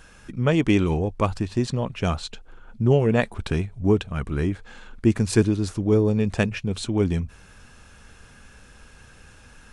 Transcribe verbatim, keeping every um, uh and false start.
It may be law, but it is not just, nor in equity would, I believe, be considered as the will and intention of Sir William.